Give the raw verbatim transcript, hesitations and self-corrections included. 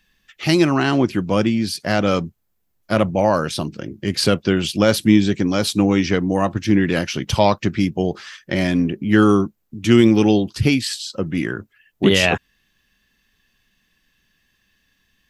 hanging around with your buddies at a at a bar or something, except there's less music and less noise. You have more opportunity to actually talk to people, and you're doing little tastes of beer. Which yeah.